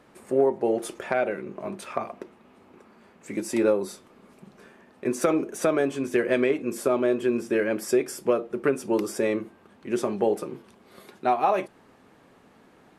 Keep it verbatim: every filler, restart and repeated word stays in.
four bolts pattern on top. If you can see those. In some some engines they're M eight, and some engines they're M six, but the principle is the same. You just unbolt them. Now I like